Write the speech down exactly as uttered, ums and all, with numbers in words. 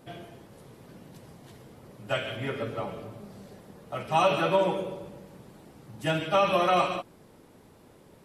ਦਾ clear ਕਰਦਾ हूं। अर्थात जदों जनता द्वारा